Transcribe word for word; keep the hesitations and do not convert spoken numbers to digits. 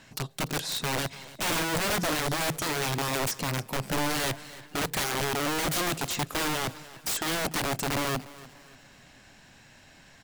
otto persone, erano venuti lavorati a Maus, che è una compagnia locale, le immagini che circolano su internet